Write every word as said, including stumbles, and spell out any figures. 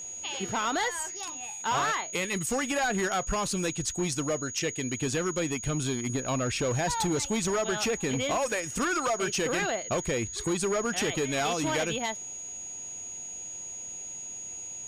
You promise? Yes. All right. Uh, and, and before you get out here, I promise them they could squeeze the rubber chicken because everybody that comes on our show has to uh, squeeze the rubber well, chicken. Oh, they threw the rubber they chicken. Threw it. Okay, squeeze the rubber All chicken right. now. Each you got to.